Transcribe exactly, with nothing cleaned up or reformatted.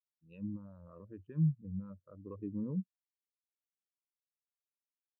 يا إما أروح الgym لإن أنا ساعات باروح يوم ويوم.